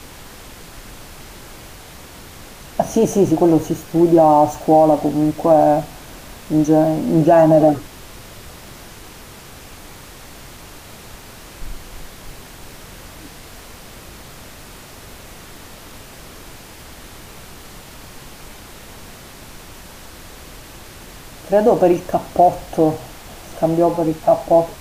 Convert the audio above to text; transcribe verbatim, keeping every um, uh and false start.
Ah, sì, sì, sì, quello si studia a scuola comunque in, ge- in genere. Credo per il cappotto, scambiò per il cappotto.